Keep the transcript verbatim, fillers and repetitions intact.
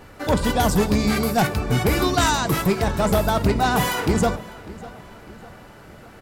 Posto de gasolina, vem do lado, vem a casa da prima. Isa